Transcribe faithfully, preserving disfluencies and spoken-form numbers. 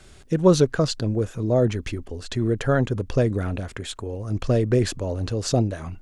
It was a custom with the larger pupils to return to the playground after school and play baseball until sundown.